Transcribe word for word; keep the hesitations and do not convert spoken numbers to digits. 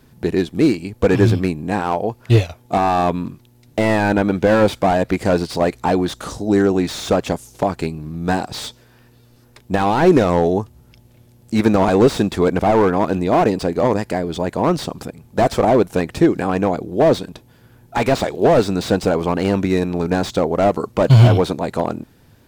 it is me, but it mm-hmm. isn't me now. Yeah. Um, and I'm embarrassed by it because it's like I was clearly such a fucking mess. Now I know, even though I listened to it, and if I were in the audience, I'd go, oh, that guy was like on something. That's what I would think too. Now I know I wasn't. I guess I was in the sense that I was on Ambien, Lunesta, whatever, but mm-hmm. I wasn't like on